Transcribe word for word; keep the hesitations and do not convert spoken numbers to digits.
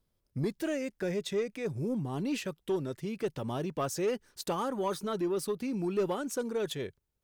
મિત્ર એક કહે છે કે, હું માની શકતો નથી કે તમારી પાસે સ્ટાર વોર્સના દિવસોથી મૂલ્યવાન સંગ્રહ છે.